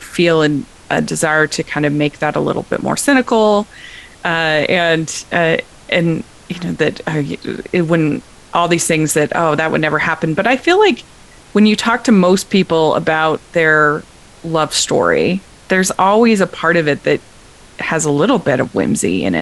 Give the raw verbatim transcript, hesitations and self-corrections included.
feel an, a desire to kind of make that a little bit more cynical, uh, and uh, and you know that uh, it wouldn't all these things that oh that would never happen. But I feel like when you talk to most people about their love story, there's always a part of it that has a little bit of whimsy in it.